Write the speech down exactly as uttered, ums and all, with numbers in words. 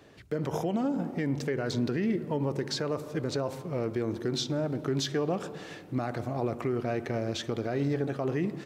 Ik ben begonnen in tweeduizend drie omdat ik zelf, ik ben zelf uh, beeldend kunstenaar, ik ben kunstschilder. We maken van alle kleurrijke schilderijen hier in de galerie.